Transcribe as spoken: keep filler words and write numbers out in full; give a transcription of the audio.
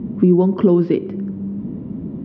we won't close it.